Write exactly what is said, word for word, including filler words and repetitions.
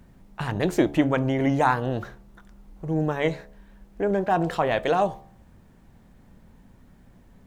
อ่านหนังสือพิมพ์วันนี้หรือยังรู้ไหมเรื่องดังกล่าวเป็นข่าวใหญ่ไปแล้ว